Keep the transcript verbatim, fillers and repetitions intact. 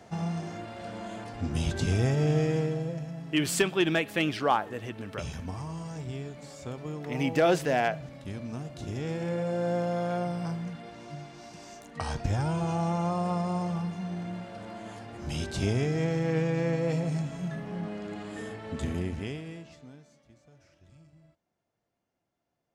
It was simply to make things right that had been broken. And he does that